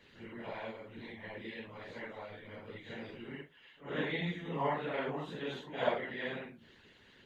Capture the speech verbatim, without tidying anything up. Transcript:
maybe I have a brilliant idea in my side, I have a kind of do it. But again, if you not, then I won't suggest to have it here and